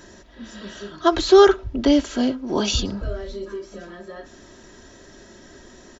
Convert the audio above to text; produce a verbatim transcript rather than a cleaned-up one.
обзор дф восемь